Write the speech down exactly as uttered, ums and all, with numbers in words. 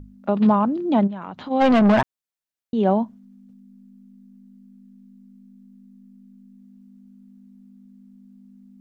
Ờ, món nhỏ nhỏ thôi, mày muốn ăn nhiều?